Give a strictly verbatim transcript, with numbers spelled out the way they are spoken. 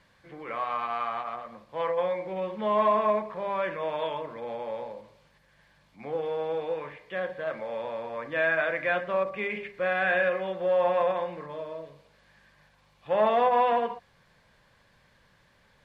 Bulan horongul mo kajnóról, most teszem a nyerget a kis fejlovamra. Ha